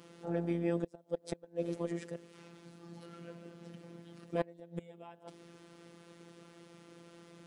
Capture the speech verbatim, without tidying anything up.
अपने बीवियों के साथ अच्छे बनने की कोशिश करें। मैंने जब भी ये बात